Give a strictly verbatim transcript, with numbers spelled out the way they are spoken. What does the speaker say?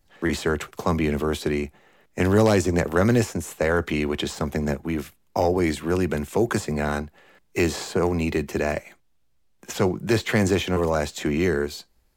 research with Columbia University and realizing that reminiscence therapy, which is something that we've always really been focusing on, is so needed today. So this transition over the last two years